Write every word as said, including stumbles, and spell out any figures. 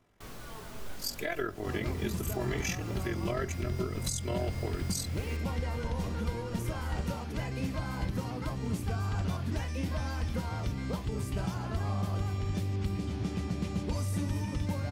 Scatter hoarding is the formation of a large number of small hordes.